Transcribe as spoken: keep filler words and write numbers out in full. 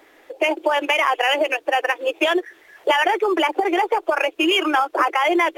ustedes pueden ver a través de nuestra transmisión. La verdad que un placer, gracias por recibirnos a Cadena